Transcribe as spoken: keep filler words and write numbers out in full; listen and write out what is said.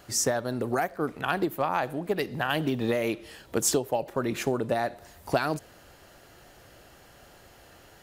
Seven, the record ninety-five. We'll get it ninety today, but still fall pretty short of that. Clouds